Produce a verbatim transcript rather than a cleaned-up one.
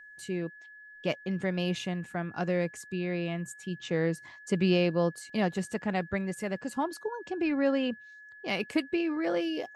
to get information from other experienced teachers to be able to, you know, just to kind of bring this together. Because homeschooling can be really, yeah, it could be really